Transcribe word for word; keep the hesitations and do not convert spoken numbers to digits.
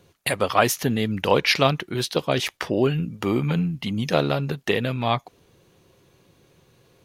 Er bereiste neben Deutschland, Österreich, Polen, Böhmen, die Niederlande, Dänemark